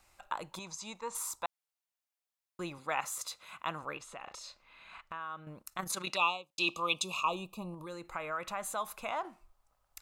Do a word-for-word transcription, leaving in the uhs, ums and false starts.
uh, gives you the space to rest and reset. Um, and so we dive deeper into how you can really prioritize self-care